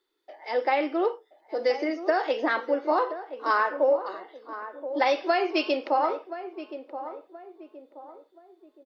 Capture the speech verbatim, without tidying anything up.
alkyl group. So this is the example for R O R. Likewise, we can form